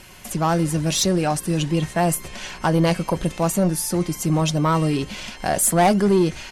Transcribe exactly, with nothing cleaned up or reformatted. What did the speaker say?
Festivali završili, ostao još Beer Fest, ali nekako pretpostavljam da su se utisci možda malo i uh, slegli.